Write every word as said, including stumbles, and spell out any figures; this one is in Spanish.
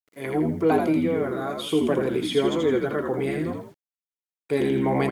Es un platillo de verdad súper delicioso que yo te recomiendo. Que el momento